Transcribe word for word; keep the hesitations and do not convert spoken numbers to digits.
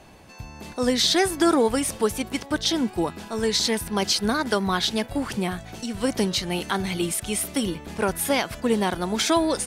Лише здоровий спосіб відпочинку, лише смачна домашня кухня і витончений англійський стиль. Про це в кулінарному шоу